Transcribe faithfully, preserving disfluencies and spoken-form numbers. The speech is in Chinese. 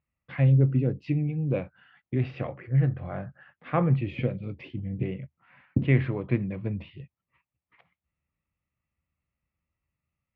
看一个比较精英的一个小评审团，他们去选择提名电影。这个是我对你的问题。